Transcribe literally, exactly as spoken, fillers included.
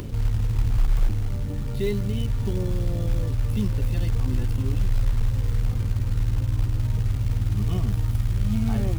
Quel est ton film préféré parmi la trilogie? Mmh. Mmh. Allez.